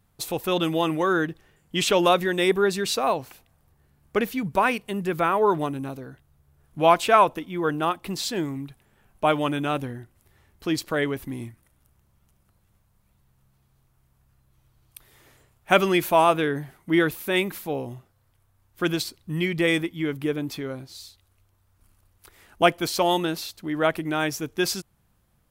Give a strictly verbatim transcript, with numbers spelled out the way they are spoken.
It's fulfilled in one word, you shall love your neighbor as yourself. But if you bite and devour one another, watch out that you are not consumed by one another. Please pray with me. Heavenly Father, we are thankful for this new day that you have given to us. Like the psalmist, we recognize that this is